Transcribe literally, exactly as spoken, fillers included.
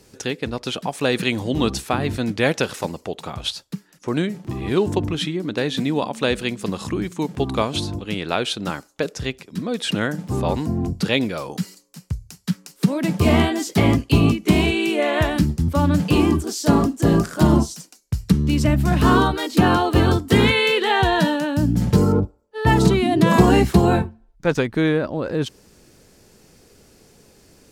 En dat is aflevering honderdvijfendertig van de podcast. Voor nu heel veel plezier met deze nieuwe aflevering van de Groeivoer podcast, waarin je luistert naar Patrick Meutsner van Drengo. Voor de kennis en ideeën van een interessante gast, die zijn verhaal met jou wil delen. Luister je naar Groeivoer. Patrick, kun je eens